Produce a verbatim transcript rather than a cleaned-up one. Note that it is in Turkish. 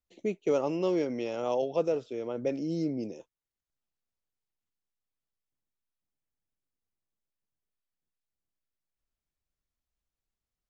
teknik ki ben anlamıyorum ya. O kadar söylüyorum. Hani ben iyiyim yine.